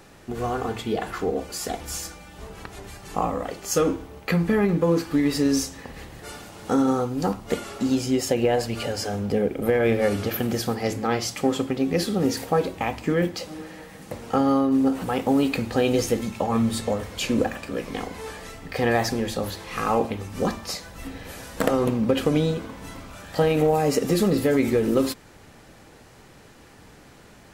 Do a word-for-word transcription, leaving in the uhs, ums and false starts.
move on onto the actual sets. Alright, so comparing both Grievuses, um, not the easiest I guess, because um, they're very very different. This one has nice torso printing, this one is quite accurate. Um, my only complaint is that the arms are too accurate now. You're kind of asking yourselves how and what? Um, but for me, playing wise, this one is very good. It looks